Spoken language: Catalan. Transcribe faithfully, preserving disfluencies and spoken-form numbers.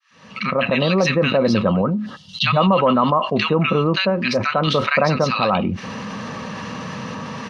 Reprenent l'exemple de més amunt, Jaume Bonhome obté un producte gastant dos francs en salari.